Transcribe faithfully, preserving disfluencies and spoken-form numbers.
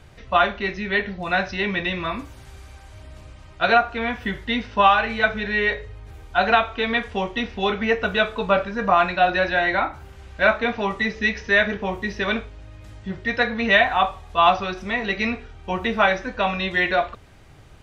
Five के जी wait होना चाहिए मिनिमम। अगर आपके में फिफ्टी फोर या फिर अगर आपके में फोर्टी फोर भी है तभी आपको भर्ती से बाहर निकाल दिया जाएगा। अगर आपके में फोर्टी सिक्स है या फिर फोर्टी सेवन, फिफ्टी तक भी है आप पास हो इसमें, लेकिन फोर्टी फाइव से कम नहीं वेट आपका